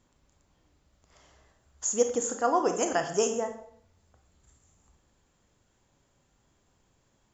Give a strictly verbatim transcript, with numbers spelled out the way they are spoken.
в светке соколовой день рождения